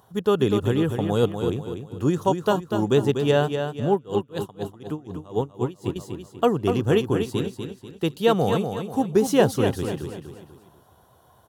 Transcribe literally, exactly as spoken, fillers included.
কল্পিত ডেলিভাৰীৰ সময়তকৈ দুই সপ্তাহ পূৰ্বে যেতিয়া মোৰ দলটোৱে সামগ্ৰীটো উদ্ভাৱন কৰিছিল আৰু ডেলিভাৰী কৰিছিল তেতিয়া মই খুব বেছি আচৰিত হৈছিলোঁ।